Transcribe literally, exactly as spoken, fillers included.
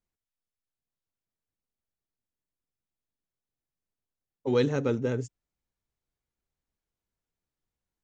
هو ايه الهبل ده؟